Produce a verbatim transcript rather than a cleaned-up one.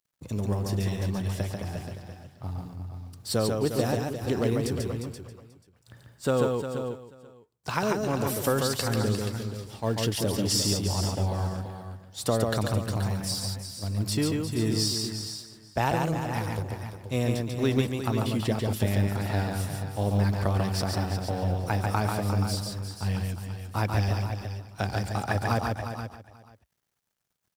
in the world today that might affect that. Um, so with that, get right into it. So to highlight one of the first kind of hardships that we see a lot of our startup company clients run into is bad on Apple. And believe me, I'm a huge Apple fan. I have all Mac products. I have all. I have iPhones. I have iPad. I have iPad.